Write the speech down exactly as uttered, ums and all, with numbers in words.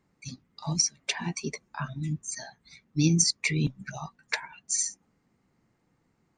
They also charted on the mainstream rock charts.